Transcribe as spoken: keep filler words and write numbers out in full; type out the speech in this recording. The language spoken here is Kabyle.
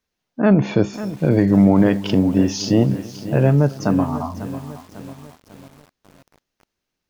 Anfet ad gmun akken deg sin alamma d tameɣra.